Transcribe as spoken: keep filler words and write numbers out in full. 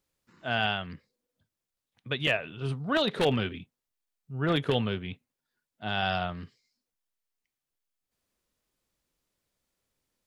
Um, but yeah, it was a really cool movie. Really cool movie. Um,